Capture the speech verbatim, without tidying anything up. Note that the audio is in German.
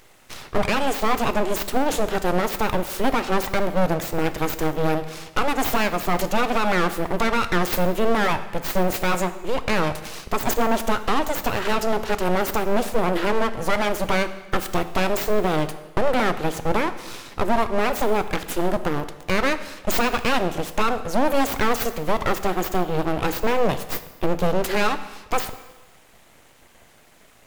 Und Alice sollte er den historischen Paternoster im Flügelhaus am Rodungsmarkt restaurieren. Ende des Jahres sollte der wieder laufen und dabei aussehen wie neu, beziehungsweise wie alt. Das ist nämlich der älteste erhaltene Paternoster nicht nur in Hamburg, sondern sogar auf der ganzen Welt. Unglaublich, oder? Er wurde neunzehnhundertachtzehn gebaut. Aber ich sage eigentlich dann, so wie es aussieht, wird aus der Restaurierung erstmal nichts. Im Gegenteil, das